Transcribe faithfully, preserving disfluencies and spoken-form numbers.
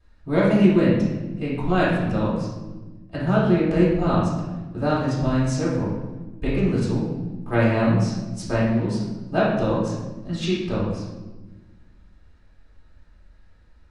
Wherever he went, he inquired for dogs, and hardly a day passed without his buying several, big and little, greyhounds, spaniels, lapdogs, and sheepdogs.